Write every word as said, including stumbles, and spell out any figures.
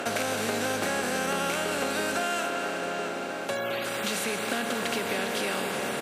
जिसे इतना टूट के प्यार किया हो।